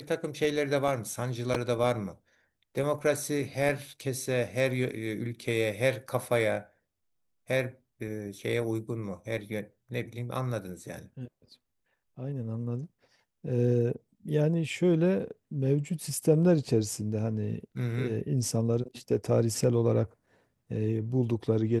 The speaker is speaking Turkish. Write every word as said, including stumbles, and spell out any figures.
bir takım şeyleri de var mı? Sancıları da var mı? Demokrasi herkese, her yö- ülkeye, her kafaya, her e, şeye uygun mu? Her yö- ne bileyim anladınız yani. Evet, aynen anladım. Ee, Yani şöyle mevcut sistemler içerisinde hani Hı hı. e, insanların işte tarihsel olarak e, buldukları